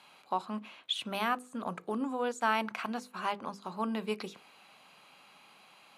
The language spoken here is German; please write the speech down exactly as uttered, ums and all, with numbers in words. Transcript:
Schmerzen und Unwohlsein kann das Verhalten unserer Hunde wirklich